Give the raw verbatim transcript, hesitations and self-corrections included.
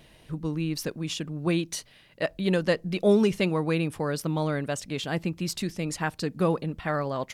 who believes that we should wait, uh, you know, that the only thing we're waiting for is the Mueller investigation. I think these two things have to go in parallel.